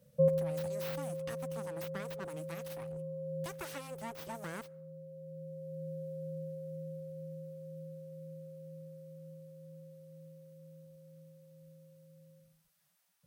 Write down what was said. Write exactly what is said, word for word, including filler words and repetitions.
Praise that you serve ethical and responsible manufacturing. Get the iron goods you love.